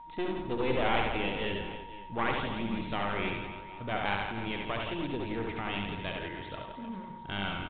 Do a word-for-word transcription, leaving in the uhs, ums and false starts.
Two, the way that I see it is, why should you be sorry about asking me a question because you're trying to better yourself? Mm-hmm. Um,